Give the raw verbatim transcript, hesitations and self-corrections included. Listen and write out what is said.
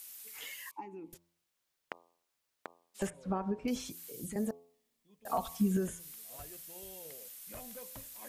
Also, das war wirklich sensationell. Auch dieses